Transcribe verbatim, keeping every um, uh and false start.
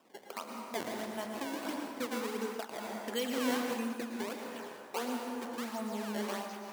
regelmäßig und